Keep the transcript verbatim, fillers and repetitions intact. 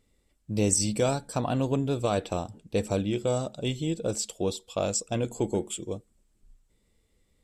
Der Sieger kam eine Runde weiter, der Verlierer erhielt als Trostpreis eine Kuckucksuhr.